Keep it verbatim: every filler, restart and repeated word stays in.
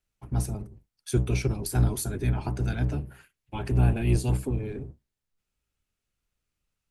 مثلا ست اشهر او سنه او سنتين او حتى ثلاثه، وبعد كده هلاقي ظرف